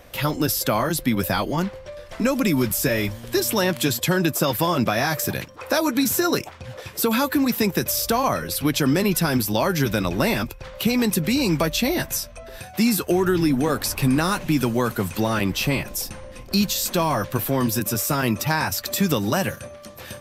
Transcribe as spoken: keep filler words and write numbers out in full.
countless stars be without one? Nobody would say, this lamp just turned itself on by accident. That would be silly. So how can we think that stars, which are many times larger than a lamp, came into being by chance? These orderly works cannot be the work of blind chance. Each star performs its assigned task to the letter.